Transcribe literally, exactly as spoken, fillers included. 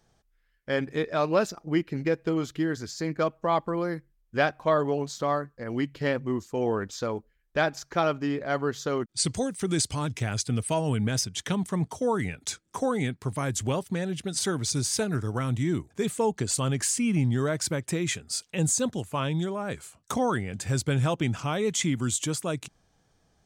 And it, unless we can get those gears to sync up properly, that car won't start and we can't move forward. So that's kind of the ever so. Support for this podcast and the following message come from Corient. Corient provides wealth management services centered around you. They focus on exceeding your expectations and simplifying your life. Corient has been helping high achievers just like you.